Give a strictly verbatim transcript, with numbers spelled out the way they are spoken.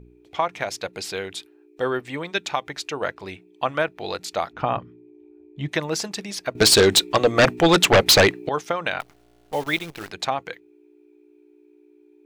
podcast episodes by reviewing the topics directly on medbullets dot com. You can listen to these episodes on the MedBullets website or phone app while reading through the topic.